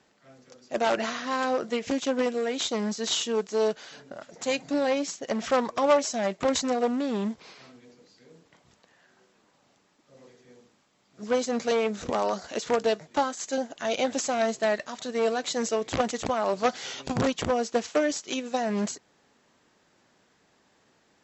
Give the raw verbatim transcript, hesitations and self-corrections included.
about how the future relations should uh, take place. And from our side, personally me, recently, well, as for the past, I emphasized that after the elections of twenty twelve, which was the first event